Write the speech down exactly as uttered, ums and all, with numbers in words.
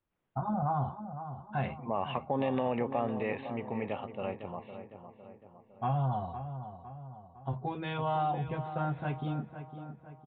ああ、はい。まあ、箱根の旅館で住み込みで働いてます。ああ、箱根はお客さん最近